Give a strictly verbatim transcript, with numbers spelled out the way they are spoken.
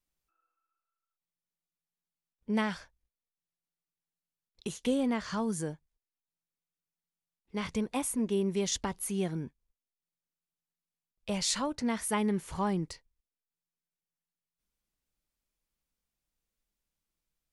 Nach. Ich gehe nach Hause. Nach dem Essen gehen wir spazieren. Er schaut nach seinem Freund.